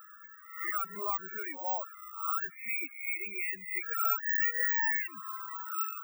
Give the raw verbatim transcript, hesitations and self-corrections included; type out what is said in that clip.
We got two opportunity. Walt on his feet, hitting in.